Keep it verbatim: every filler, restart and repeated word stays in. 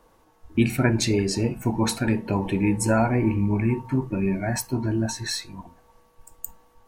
Il francese fu costretto a utilizzare il muletto per il resto della sessione.